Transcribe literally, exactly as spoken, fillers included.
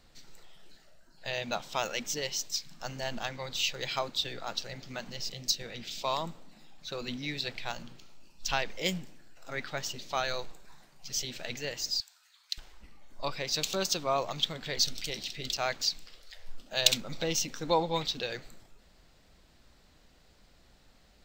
um, that file exists, and then I'm going to show you how to actually implement this into a form, so the user can type in a requested file to see if it exists. Okay, so first of all, I'm just going to create some P H P tags, um, and basically what we're going to do